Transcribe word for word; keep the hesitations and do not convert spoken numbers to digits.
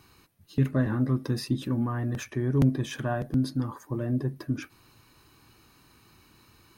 Hierbei handelt es sich um eine Störung des Schreibens nach vollendetem Sprechen.